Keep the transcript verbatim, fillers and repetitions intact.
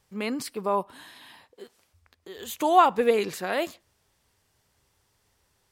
menneske, hvor store bevægelser, ikke?